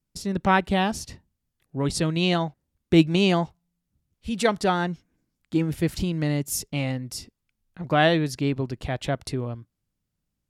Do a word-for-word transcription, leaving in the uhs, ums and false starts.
Listening to the podcast, Royce O'Neal, Big Meal, he jumped on, gave me fifteen minutes, and I'm glad I was able to catch up to him.